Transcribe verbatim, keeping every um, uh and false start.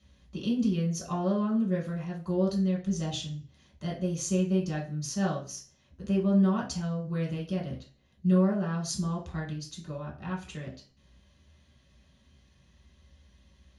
The Indians all along the river have gold in their possession that they say they dug themselves, but they will not tell where they get it, nor allow small parties to go up after it.